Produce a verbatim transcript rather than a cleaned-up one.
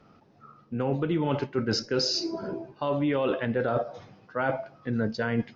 Nobody wanted to discuss how we all ended up trapped in a giant